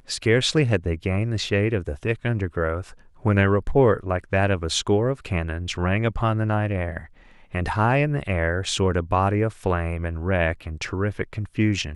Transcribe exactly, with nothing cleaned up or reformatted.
Scarcely had they gained the shade of the thick undergrowth when a report like that of a score of cannons rang upon the night air, and high in the air soared a body of flame and wreck and terrific confusion.